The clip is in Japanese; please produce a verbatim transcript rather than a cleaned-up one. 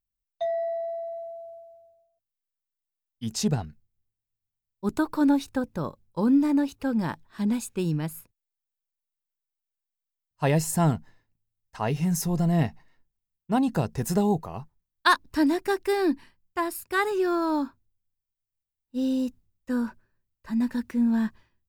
いちばん、男の人と女の人が話しています。林さん、大変そうだね。何か手伝おうか？あ、田中くん、助かるよ。えーっと、田中くんは